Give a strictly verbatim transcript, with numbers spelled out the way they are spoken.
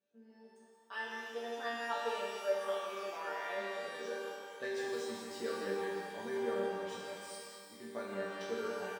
Mm, I'm gonna plan on popping in for coffee tomorrow. Okay, so thanks for listening to T L D R, dude. I'll leave you our membership links. You can find me on Twitter